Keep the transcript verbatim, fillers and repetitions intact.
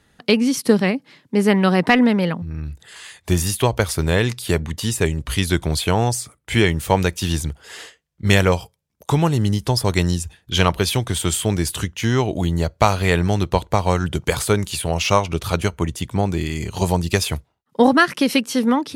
existeraient, mais elles n'auraient pas le même élan. Mmh. Des histoires personnelles qui aboutissent à une prise de conscience, puis à une forme d'activisme. Mais alors, comment les militants s'organisent ? J'ai l'impression que ce sont des structures où il n'y a pas réellement de porte-parole, de personnes qui sont en charge de traduire politiquement des revendications. On remarque effectivement qu'il